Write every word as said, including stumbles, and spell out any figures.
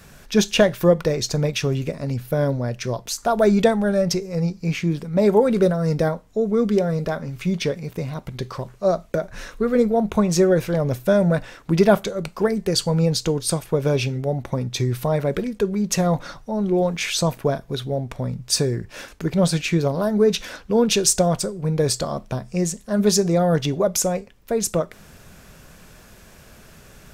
Just check for updates to make sure you get any firmware drops. That way you don't run into any issues that may have already been ironed out or will be ironed out in future if they happen to crop up. But we're running one point oh three on the firmware. We did have to upgrade this when we installed software version one point two five. I believe the retail on launch software was one point two. But we can also choose our language, launch at startup, Windows startup that is, and visit the R O G website, Facebook,